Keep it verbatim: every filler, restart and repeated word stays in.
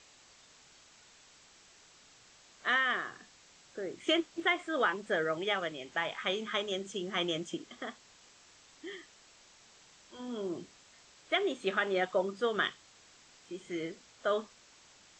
啊，对，现在是王者荣耀的年代，还还年轻，还年轻。嗯，这样你喜欢你的工作嘛？其实都